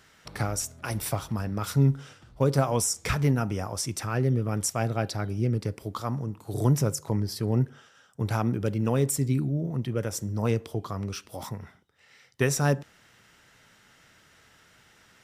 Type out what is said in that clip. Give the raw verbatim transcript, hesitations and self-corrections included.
Podcast einfach mal machen. Heute aus Cadenabbia aus Italien. Wir waren zwei, drei Tage hier mit der Programm- und Grundsatzkommission und haben über die neue C D U und über das neue Programm gesprochen. Deshalb